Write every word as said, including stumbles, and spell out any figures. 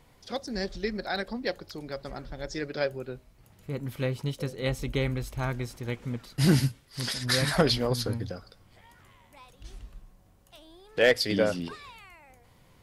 trotzdem eine Hälfte Leben mit einer Kombi abgezogen gehabt am Anfang, als jeder B drei wurde. Wir hätten vielleicht nicht das erste Game des Tages direkt mit... mit habe ich mir auch so gedacht. Dex wieder. Easy.